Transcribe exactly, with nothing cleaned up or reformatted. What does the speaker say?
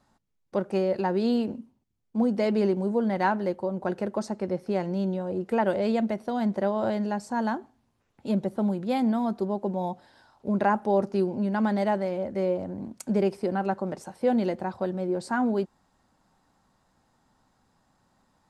porque la vi muy débil y muy vulnerable con cualquier cosa que decía el niño. Y claro, ella empezó, entró en la sala y empezó muy bien, ¿no? Tuvo como un rapport y, un, y una manera de, de direccionar la conversación y le trajo el medio sándwich.